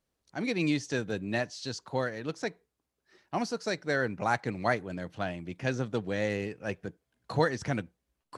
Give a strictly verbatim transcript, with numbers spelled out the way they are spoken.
I'm getting used to the Nets just court. It looks like, almost looks like they're in black and white when they're playing because of the way like the court is kind of